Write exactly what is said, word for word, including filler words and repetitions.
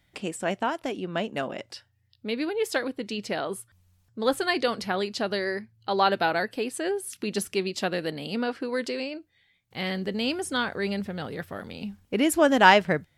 Okay, so I thought that you might know it. Maybe when you start with the details. Melissa and I don't tell each other a lot about our cases. We just give each other the name of who we're doing. And the name is not ringing familiar for me. It is one that I've heard.